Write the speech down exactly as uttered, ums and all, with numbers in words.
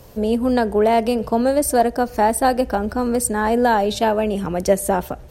މީހުންނަށް ގުޅައިގެން ކޮންމެވެސް ވަރަކަށް ފައިސާގެ ކަންކަންވެސް ނާއިލާ އައިޝާ ވަނީ ހަމަޖައްސާފަ